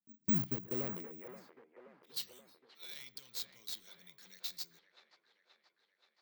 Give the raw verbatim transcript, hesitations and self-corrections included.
You said Colombia, yes? What's wrong? I don't suppose you have any connections in the...